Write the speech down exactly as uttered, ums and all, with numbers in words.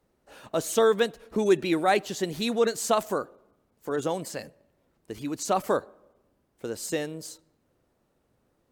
A servant who would be righteous, and he wouldn't suffer for his own sin, that he would suffer for the sins